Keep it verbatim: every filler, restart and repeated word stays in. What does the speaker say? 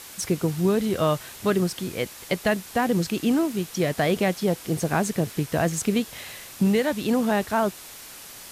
skal gå hurtigt, og hvor det måske, at, at der, der er det måske endnu vigtigere, at der ikke er de her interessekonflikter. Altså skal vi ikke netop i endnu højere grad